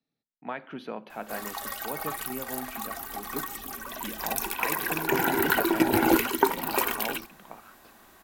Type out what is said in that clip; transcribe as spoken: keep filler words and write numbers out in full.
Microsoft hat eine Supporterklärung für das Produkt, die auch Items und Sicherheitsupdates herausgebracht.